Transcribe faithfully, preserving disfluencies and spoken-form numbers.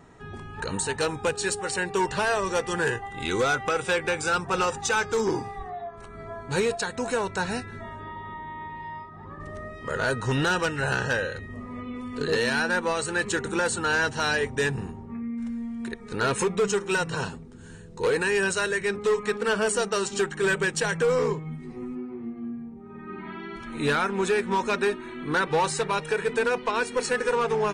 कम से कम पच्चीस परसेंट तो उठाया होगा तूने। You are perfect example of चाटू। भाई ये चाटू क्या होता है? बड़ा घुन्ना बन रहा है। तुझे याद है बॉस ने चुटकुला सुनाया था एक दिन? कितना फुद्दू चुटकुला था, कोई नहीं हंसा, लेकिन तू कितना हंसा था उस चुटकुले पे चाटू। यार मुझे एक मौका दे, मैं बॉस से बात करके तेरा पांच परसेंट करवा दूंगा।